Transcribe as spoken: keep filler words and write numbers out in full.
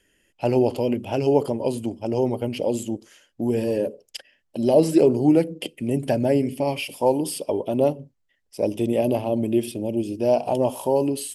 هل هو طالب؟ هل هو كان قصده؟ هل هو ما كانش قصده؟ واللي قصدي اقوله لك ان انت ما ينفعش خالص، او انا سألتني انا هعمل ايه في سيناريو زي ده، انا خالص